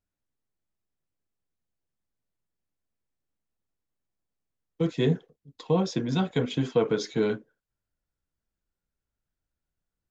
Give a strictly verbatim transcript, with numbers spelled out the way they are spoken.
OK. Trois, c'est bizarre comme chiffre parce que